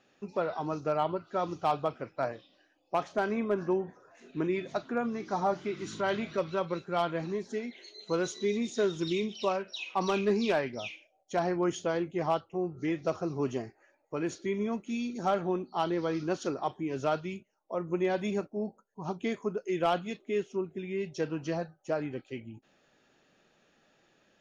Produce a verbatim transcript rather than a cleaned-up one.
पर अमल दरामद का मुतालबा करता है। पाकिस्तानी मंदूब मनीर अकरम ने कहा कि इस्राएली कब्जा बरकरार रहने से फ़लस्तीनी सरजमीन पर अमन नहीं आएगा, चाहे वो इसराइल के हाथों बेदखल हो जाएं। फ़लस्तीनियों की हर आने वाली नस्ल अपनी आज़ादी और बुनियादी हकूक हक़ खुद इरादियत के असूल के लिए जदोजहद जारी रखेगी।